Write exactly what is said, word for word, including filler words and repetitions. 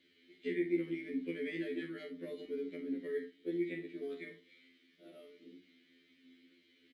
If you don't even put him in, I never have a problem with him coming to first, but you can if you want to. Um,